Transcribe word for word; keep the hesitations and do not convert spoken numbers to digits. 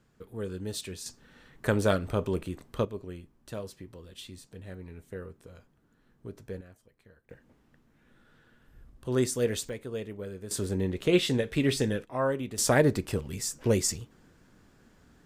where the mistress comes out and publicly publicly tells people that she's been having an affair with the with the Ben Affleck character. Police later speculated whether this was an indication that Peterson had already decided to kill Lacey.